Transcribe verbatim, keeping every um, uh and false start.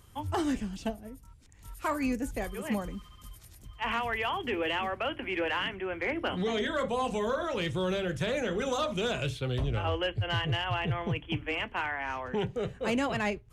Oh my gosh, hi. How are you this fabulous doing? morning? How are y'all doing? How are both of you doing? I'm doing very well. Well, you're up awful early for an entertainer. We love this. I mean, you know. Oh, listen, I know. I normally keep vampire hours. I know, and I